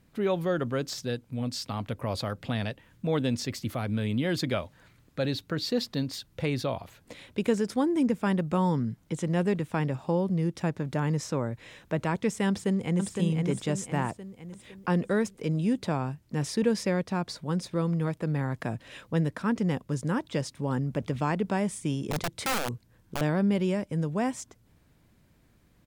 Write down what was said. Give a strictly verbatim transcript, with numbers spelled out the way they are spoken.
real vertebrates that once stomped across our planet more than sixty-five million years ago. But his persistence pays off. Because it's one thing to find a bone. It's another to find a whole new type of dinosaur. But Doctor Sampson and his team did just that. Unearthed in Utah, Nasutoceratops once roamed North America when the continent was not just one, but divided by a sea into two, Laramidia in the west